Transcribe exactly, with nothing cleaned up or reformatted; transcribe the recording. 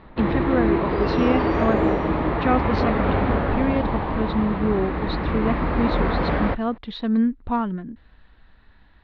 In February of this year, however, Charles the Second, after a period of personal war, was through lack of resources compelled to summon Parliament.